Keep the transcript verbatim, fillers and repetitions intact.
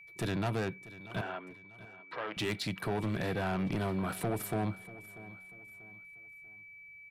did another um, project, you'd call them, at um, you know, in my fourth form.